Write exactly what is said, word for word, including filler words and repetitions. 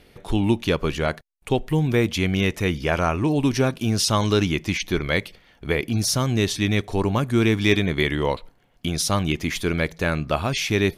kulluk yapacak, toplum ve cemiyete yararlı olacak insanları yetiştirmek ve insan neslini koruma görevlerini veriyor. İnsan yetiştirmekten daha şerefli